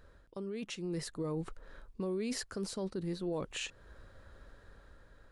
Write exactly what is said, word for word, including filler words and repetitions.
On reaching this grove, Maurice consulted his watch.